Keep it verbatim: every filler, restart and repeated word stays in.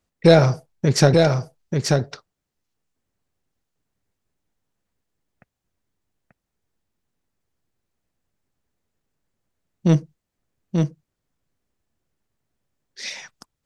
Claro, exacto, claro, exacto. Mm, mm.